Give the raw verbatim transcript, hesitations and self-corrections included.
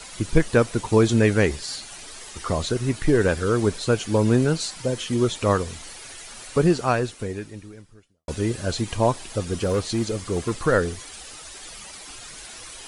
He picked up the cloisonné vase. Across it he peered at her with such loneliness that she was startled. But his eyes faded into impersonality as he talked of the jealousies of Gopher Prairie.